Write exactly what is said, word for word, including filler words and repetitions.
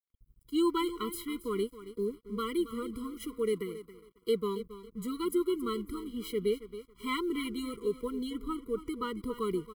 কিউবায় আশ্রয় পড়ে ও বাড়ি ঘর ধ্বংস করে দেয় এবং যোগাযোগের মাধ্যম হিসেবে হ্যাম রেডিওর ওপর নির্ভর করতে বাধ্য করে।